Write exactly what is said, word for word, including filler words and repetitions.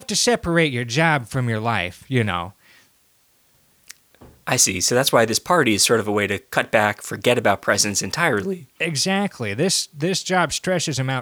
to separate your job from your life, you know. I see. So that's why this party is sort of a way to cut back, forget about presents entirely. Exactly. This this job stresses him out